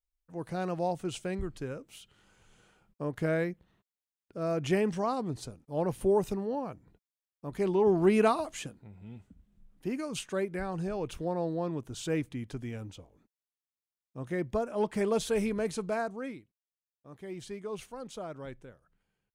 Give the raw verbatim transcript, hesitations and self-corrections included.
were kind of off his fingertips. Okay. Uh, James Robinson on a fourth and one. Okay, a little read option. Mm-hmm. If he goes straight downhill, it's one-on-one with the safety to the end zone. Okay, but, okay, let's say he makes a bad read. Okay, you see he goes front side right there.